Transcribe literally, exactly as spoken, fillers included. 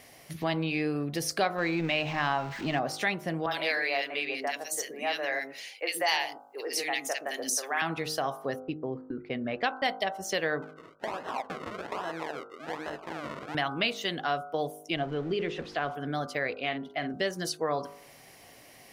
when you discover you may have, you know, a strength in one area and maybe a deficit in the other, is that it was your next step then to surround yourself with people who can make up that deficit, or amalgamation of both, you know, the leadership style for the military and, and the business world.